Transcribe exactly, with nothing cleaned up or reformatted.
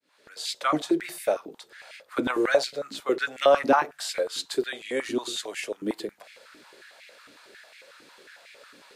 started to be felt when the residents were denied access to the usual social meeting.